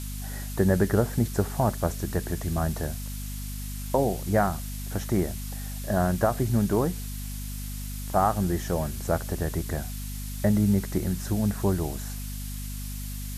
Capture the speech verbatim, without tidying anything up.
denn er begriff nicht sofort, was der Deputy meinte. »Oh, ja, verstehe. Äh, darf ich nun durch?« »Fahren Sie schon«, sagte der Dicke. Andy nickte ihm zu und fuhr los.